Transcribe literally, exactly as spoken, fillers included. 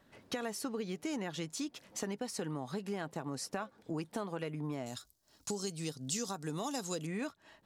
Car la sobriété énergétique, ça n'est pas seulement régler un thermostat ou éteindre la lumière. Pour réduire durablement la voilure,